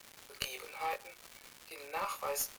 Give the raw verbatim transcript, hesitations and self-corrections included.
Begebenheiten, die den Nachweis